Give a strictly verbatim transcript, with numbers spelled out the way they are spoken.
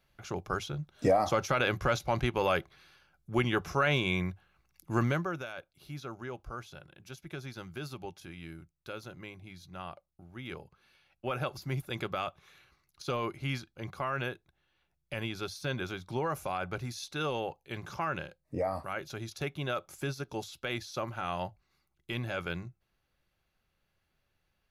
actual person. Yeah. So I try to impress upon people, like, when you're praying, remember that he's a real person. And just because he's invisible to you doesn't mean he's not real. What helps me think about, so he's incarnate and he's ascended, so he's glorified, but he's still incarnate. Yeah. Right? So he's taking up physical space somehow in heaven.